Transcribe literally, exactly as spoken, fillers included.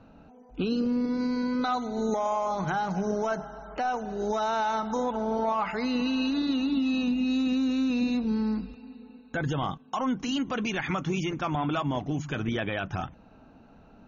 إن الله هو التواب الرحيم। तर्जमा, और उन तीन पर भी रहमत हुई जिनका मामला मौकूफ कर दिया गया था।